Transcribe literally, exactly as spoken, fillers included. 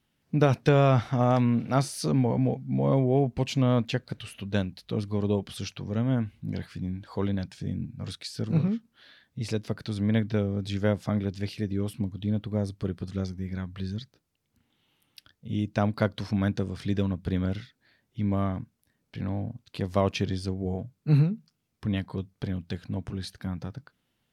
Да, та, ам, аз, мо, мо, моя лоу почна чак като студент, т.е. горе-долу по същото време. Играх в един Холинет, в един руски сървър. Mm-hmm. И след това, като заминах да живея в Англия две хиляди и осма година, тогава за първи път влязах да играя в Blizzard. И там, както в момента в Lidl, например, има прино, такива ваучери за лоу, mm-hmm. по някои от прино Технополис и така нататък.